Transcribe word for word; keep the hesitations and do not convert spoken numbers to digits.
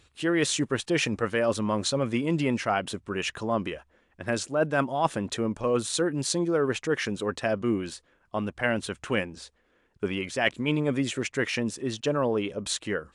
Curious superstition prevails among some of the Indian tribes of British Columbia, and has led them often to impose certain singular restrictions or taboos on the parents of twins, though the exact meaning of these restrictions is generally obscure.